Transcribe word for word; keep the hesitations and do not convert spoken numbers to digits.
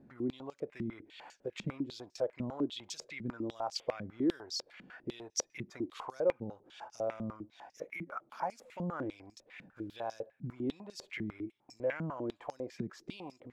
when you look at the, the changes in technology, just even in the last five years, it's, it's incredible. Um, I find that the industry now in twenty sixteen